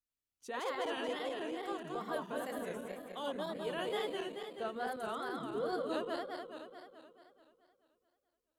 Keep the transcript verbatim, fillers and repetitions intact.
چائے بنانے کا بہت پسند ہے اور میرا دل کب